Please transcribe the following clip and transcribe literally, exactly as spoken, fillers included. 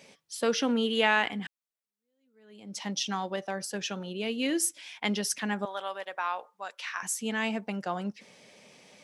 social media and really intentional with our social media use, and just kind of a little bit about what Cassie and I have been going through